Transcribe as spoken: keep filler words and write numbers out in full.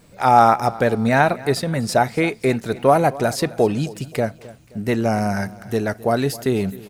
a, a permear ese mensaje entre toda la clase política de la, de la cual este,